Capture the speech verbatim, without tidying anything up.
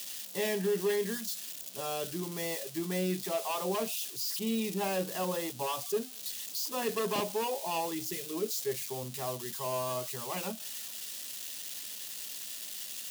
Andrews Rangers. Uh, Dume, Dumay's got Ottawa. Skeeth has L A Boston. Sniper Buffalo. Ollie Saint Louis. Fishbone Calgary Carolina.